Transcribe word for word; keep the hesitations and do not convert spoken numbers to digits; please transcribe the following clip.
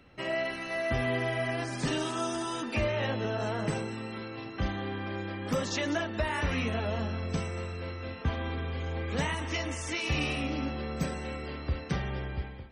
Together, pushing the barrier, planting seeds.